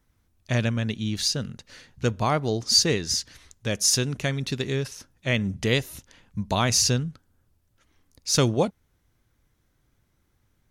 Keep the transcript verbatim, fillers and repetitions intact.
Adam and Eve sinned. The Bible says that sin came into the earth and death by sin. So what